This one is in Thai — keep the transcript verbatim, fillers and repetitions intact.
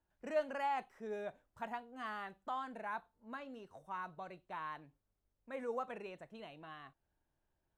เรื่องแรกคือพนักงานต้อนรับไม่มีความบริการไม่รู้ว่าไปเรียนจากที่ไหนมา